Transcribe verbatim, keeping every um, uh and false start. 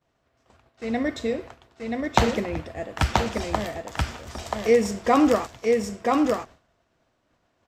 Day number two. Day number two. We're gonna need to edit. We're gonna need to edit. Right. Is Gumdrop. Is Gumdrop.